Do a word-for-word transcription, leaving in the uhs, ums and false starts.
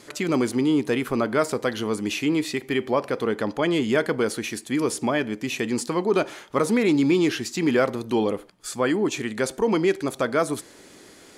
активном изменении тарифа на газ, а также возмещении всех переплат, которые компания якобы осуществила с мая две тысячи одиннадцатого года в размере не менее шести миллиардов долларов. В свою очередь, «Газпром» имеет к «Нафтогазу»